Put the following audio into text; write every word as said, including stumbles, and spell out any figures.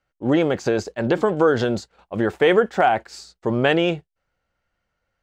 remixes, and different versions of your favorite tracks from many